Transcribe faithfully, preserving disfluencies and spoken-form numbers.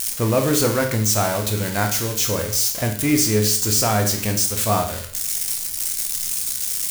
The lovers are reconciled to their natural choice, and Theseus decides against the father.